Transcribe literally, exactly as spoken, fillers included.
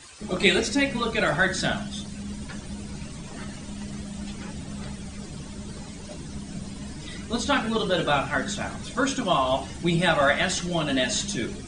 Okay, let's take a look at our heart sounds. Let's talk a little bit about heart sounds. First of all, we have our S one and S two.